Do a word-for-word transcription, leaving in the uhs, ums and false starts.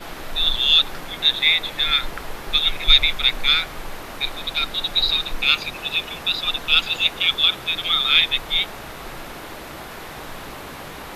Deus voto, muita gente já falando que vai vir pra cá. Quero convidar todo o pessoal do Castro, inclusive tem um pessoal do Castro aqui agora, fizeram uma live aqui.